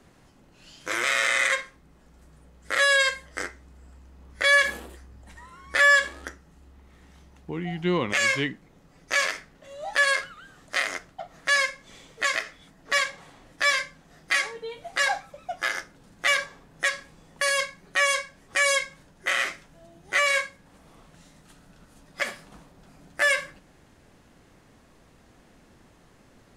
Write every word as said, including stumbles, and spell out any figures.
What are you doing, Isaac?